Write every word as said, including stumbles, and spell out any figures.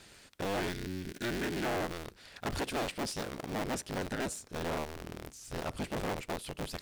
Euh, et même genre, euh, après tu vois, je pense, moi, moi ce qui m'intéresse, d'ailleurs, c'est, après je pense, je pense surtout c'est